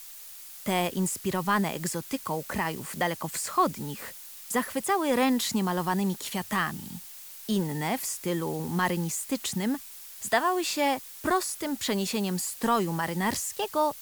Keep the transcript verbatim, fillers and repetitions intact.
Te inspirowane egzotyką krajów dalekowschodnich zachwycały ręcznie malowanymi kwiatami. Inne w stylu marynistycznym zdawały się prostym przeniesieniem stroju marynarskiego